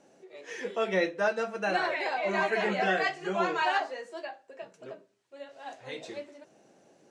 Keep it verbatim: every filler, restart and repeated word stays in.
Okay, no, enough of that. No, okay, okay, no, no, no, no, just no. my eyelashes. Look up, look up, look nope. up. Look up. Uh, I hate you.